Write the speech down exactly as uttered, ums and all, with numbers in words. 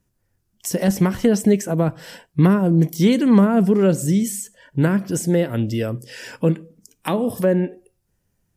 zuerst macht dir das nichts, aber mal, mit jedem Mal, wo du das siehst, nagt es mehr an dir. Und auch wenn